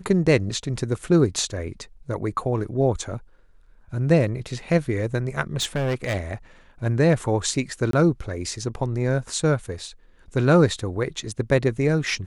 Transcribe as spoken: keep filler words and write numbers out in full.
condensed into the fluid state, that we call it water, and then it is heavier than the atmospheric air, and therefore seeks the low places upon the earth's surface, the lowest of which is the bed of the ocean.